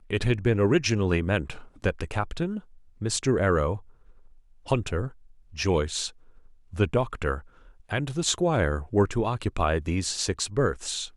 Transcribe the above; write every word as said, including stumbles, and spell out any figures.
It had been originally meant that the captain, Mister Arrow, Hunter, Joyce, the doctor, and the squire were to occupy these six berths.